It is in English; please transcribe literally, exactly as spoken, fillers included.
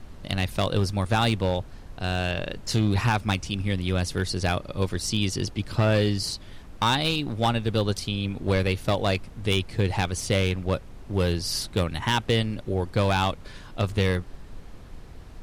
and I felt it was more valuable uh, to have my team here in the U S versus out overseas is because I wanted to build a team where they felt like they could have a say in what was going to happen or go out of their